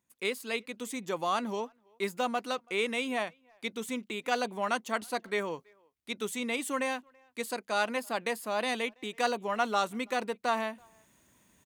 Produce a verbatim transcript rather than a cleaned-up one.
ਇਸ ਲਈ ਕਿ ਤੁਸੀਂ ਜਵਾਨ ਹੋ ਇਸ ਦਾ ਮਤਲਬ ਇਹ ਨਹੀਂ ਹੈ ਕਿ ਤੁਸੀਂ ਟੀਕਾ ਲਗਵਾਉਣਾ ਛੱਡ ਸਕਦੇ ਹੋ। ਕੀ ਤੁਸੀਂ ਨਹੀਂ ਸੁਣਿਆ ਕਿ ਸਰਕਾਰ ਨੇ ਸਾਡੇ ਸਾਰਿਆਂ ਲਈ ਟੀਕਾ ਲਗਵਾਉਣਾ ਲਾਜ਼ਮੀ ਕਰ ਦਿੱਤਾ ਹੈ?